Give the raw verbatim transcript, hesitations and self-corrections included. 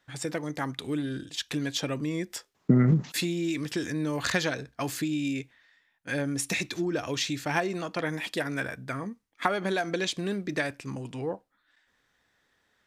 حسيتك وانت عم تقول كلمة شراميط في مثل انه خجل او في مستحي تقولها او شيء، فهاي النقطة رح نحكي عنها لقدام. حابب هلا نبلش من بداية الموضوع.